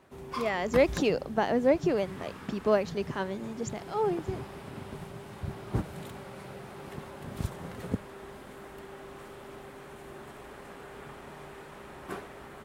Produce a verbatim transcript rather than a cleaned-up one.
Yeah, it's very cute, but it was very cute when like people actually come in and just like, oh, is it?